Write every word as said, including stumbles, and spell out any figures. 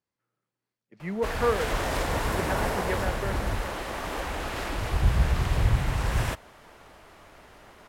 If you were hurt, you haven't forgiven that person.